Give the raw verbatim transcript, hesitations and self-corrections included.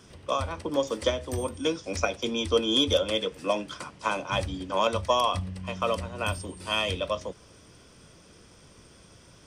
ก็ถ้าคุณโมสนใจตัวเรื่องของสารเคมีตัวนี้เดี๋ยวไงเดี๋ยวผมลองถามทาง อาร์ ดี เนาะแล้วก็ให้เขาลองพัฒนาสูตรให้แล้วก็ส่ง